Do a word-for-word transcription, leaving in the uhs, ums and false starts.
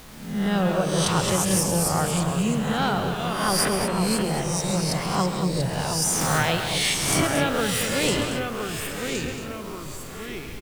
know what your top businesses are, and you know how social media is going to help you with those. All right. Tip number three.